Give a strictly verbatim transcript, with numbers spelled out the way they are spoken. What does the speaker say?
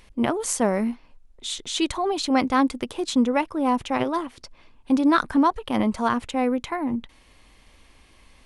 No, sir. Sh- she told me she went down to the kitchen directly after I left and did not come up again until after I returned.